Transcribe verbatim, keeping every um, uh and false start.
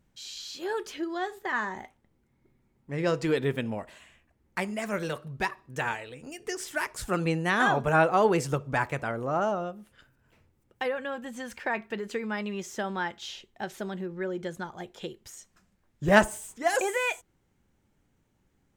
Shoot, who was that? Maybe I'll do it even more. I never look back, darling. It distracts from me now, oh. but I'll always look back at our love. I don't know if this is correct, but it's reminding me so much of someone who really does not like capes. Yes, yes. Is it?